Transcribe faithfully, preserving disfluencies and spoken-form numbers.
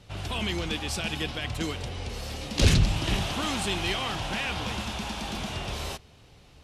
Call me when they decide to get back to it. Bruising the arm badly.